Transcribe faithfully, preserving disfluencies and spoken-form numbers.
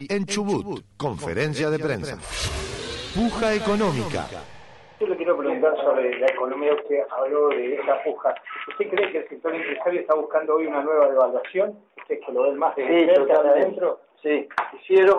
En Chubut, conferencia de prensa. Puja económica. Yo le quiero preguntar sobre la economía. Usted habló de esa puja. ¿Usted cree que el sector empresario está buscando hoy una nueva devaluación? ¿Usted que lo ve más de sí, cerca de adentro? Sí, hicieron